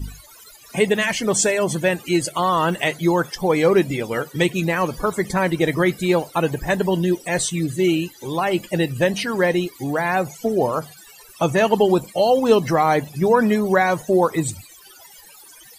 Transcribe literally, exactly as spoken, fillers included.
Hey, the national sales event is on at your Toyota dealer, making now the perfect time to get a great deal on a dependable new S U V like an adventure-ready RAV four. Available with all-wheel drive, your new RAV four is